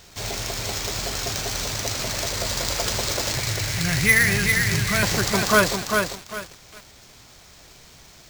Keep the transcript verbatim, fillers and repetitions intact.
Now here is the compressor. compressor, compressor, compressor.